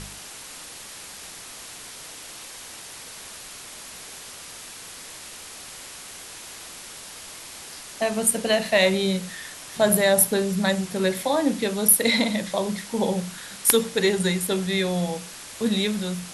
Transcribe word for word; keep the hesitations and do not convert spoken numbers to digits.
É, você prefere fazer as coisas mais no telefone? Porque você falou que ficou surpresa aí sobre o, o livro.